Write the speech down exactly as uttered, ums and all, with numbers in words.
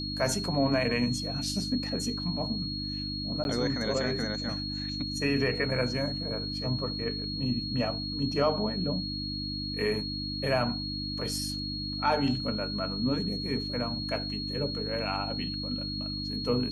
casi como una herencia, casi como un, un algo de generación en generación. Sí, de generación en generación, porque mi, mi, mi tío abuelo eh, era pues hábil con las manos. No diría que fuera un carpintero, pero era hábil con las manos. Entonces